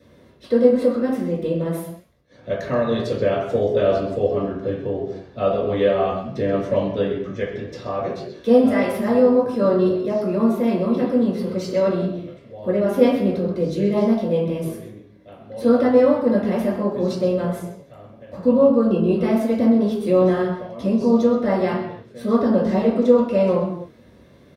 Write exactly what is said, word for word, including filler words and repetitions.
人手不足が続いています。Uh, currently, it's about four thousand four hundred people uh, that we are down from the projected target. 現在、採用目標に約よんせんよんひゃくにん不足しており、これは政府にとって重大な懸念です。そのため多くの対策を講じています。国防軍に入隊するために必要な健康状態やその他の体力条件を